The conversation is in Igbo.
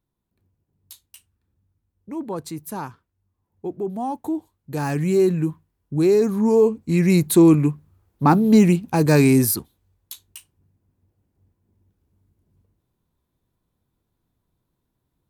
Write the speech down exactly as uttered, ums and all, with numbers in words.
N'ụbọchị taa, okpomọkụ ga-arị elu wee ruo iri itoolu ma mmiri agaghị ezo.